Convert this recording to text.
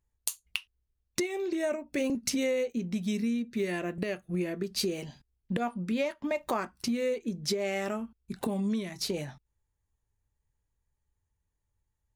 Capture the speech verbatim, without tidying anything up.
Tin lyetto piny tye i digiri pyeradek wiye abicel dok byek me kot tye i jero i kom mia acel.